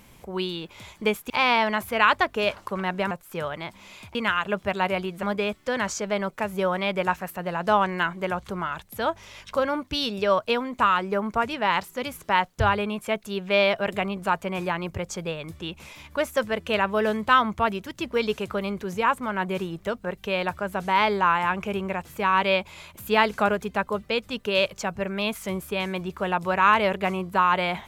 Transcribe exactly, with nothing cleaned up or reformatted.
cui desti- è una serata che, come abbiamo azione, dinarlo per la realizzazione, detto, nasceva in occasione della festa della donna dell'otto marzo, con un piglio e un taglio un po' diverso rispetto alle iniziative organizzate negli anni precedenti. Questo perché la volontà un po' di tutti quelli che con entusiasmo hanno aderito, perché la cosa bella è anche ringraziare sia il coro Tita Coppetti, che ci ha permesso insieme di collaborare e organizzare